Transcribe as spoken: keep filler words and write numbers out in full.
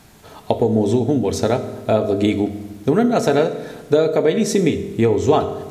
او په موضوع هم ورسره غږیږو. د نن سره د قبایلی سیمې یو ځوان